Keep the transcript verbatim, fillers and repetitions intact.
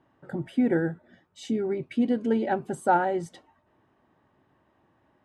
computer, she repeatedly emphasized